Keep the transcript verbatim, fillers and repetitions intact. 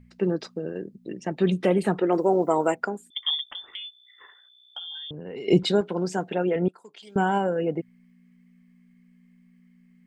un peu notre, heu, c'est un peu l'Italie, c'est un peu l'endroit où on va en vacances. Heu et tu vois, pour nous, c'est un peu là où il y a le microclimat, heu, il y a des